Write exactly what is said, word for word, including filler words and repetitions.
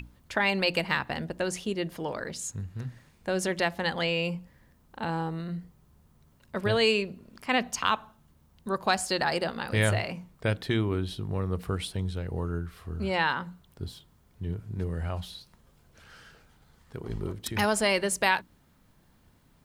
try and make it happen. But those heated floors, mm-hmm. those are definitely um, a really yeah. kind of top requested item, I would yeah. say. That too was one of the first things I ordered for yeah. this new newer house that we moved to. I will say this bath